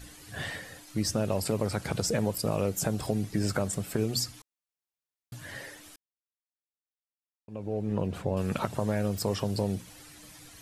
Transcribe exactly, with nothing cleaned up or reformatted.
wie Snyder auch selber gesagt hat, das emotionale Zentrum dieses ganzen Films. Wonder Woman und von Aquaman und so schon so ein